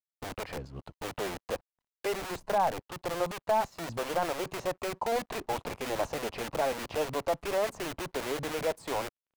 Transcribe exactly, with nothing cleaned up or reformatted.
punto chesswood punto it. Per illustrare tutte le novità si svoglieranno ventisette incontri, oltre che nella sede centrale di Chessbot a Firenze, in tutte le delegazioni